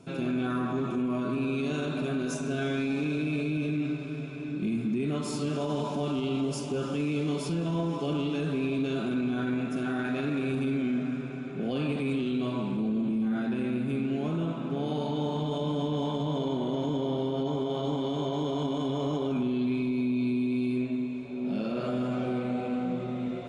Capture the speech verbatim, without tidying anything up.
نعبد وإياك نستعين اهدنا الصراط المستقيم صراط الذين أنعمت عليهم غير المغضوب عليهم ولا الضالين. آمين.